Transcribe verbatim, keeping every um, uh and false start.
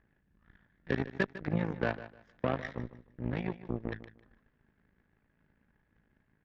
Рецепт гнезда с фаршем на ютубе.